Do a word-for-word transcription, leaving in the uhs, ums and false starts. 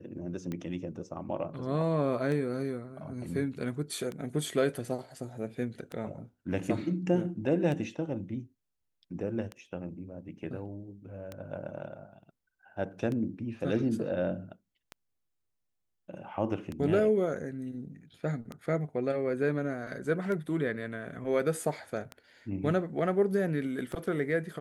هندسه ميكانيكا، هندسه عماره، هندسه معرفة. اه ايوه ايوه اه انا فهمت، انا كنتش انا كنتش لاقيتها. صح صح انا فهمتك. اه اه. آه. لكن صح انت لا. ده اللي هتشتغل بيه، ده اللي هتشتغل بيه بعد كده، صح وهتكمل بيه، فلازم صح صح. يبقى حاضر في والله دماغك. هو يعني فاهمك فاهمك والله. هو زي ما انا زي ما حضرتك بتقول يعني، انا هو ده الصح فعلا. وانا مم. وانا برضه يعني الفتره اللي جايه دي